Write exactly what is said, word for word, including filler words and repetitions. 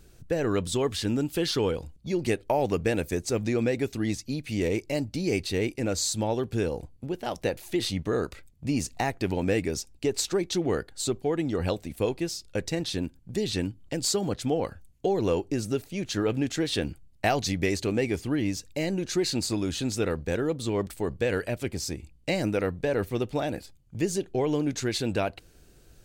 Better absorption than fish oil. You'll get all the benefits of the omega threes E P A and D H A in a smaller pill, without that fishy burp. These active omegas get straight to work, supporting your healthy focus, attention, vision, and so much more. Orlo is the future of nutrition. Algae-based omega threes and nutrition solutions that are better absorbed for better efficacy, and that are better for the planet. Visit orlo nutrition dot com.